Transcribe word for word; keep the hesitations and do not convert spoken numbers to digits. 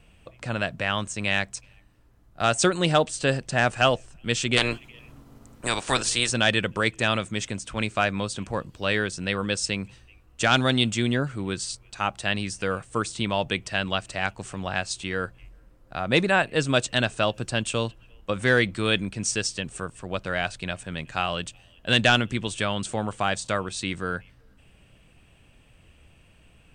kind of that balancing act. Uh, certainly helps to to have health. Michigan, you know, before the season, I did a breakdown of Michigan's twenty-five most important players, and they were missing John Runyon Junior, who was top ten. He's their first-team All-Big Ten left tackle from last year. Uh, maybe not as much N F L potential, but very good and consistent for, for what they're asking of him in college. And then Donovan Peoples-Jones, former five-star receiver.